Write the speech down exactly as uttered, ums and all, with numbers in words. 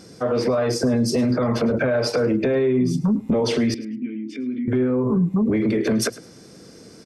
driver's license, income for the past thirty days, mm-hmm. most recent utility bill. Mm-hmm. We can get them to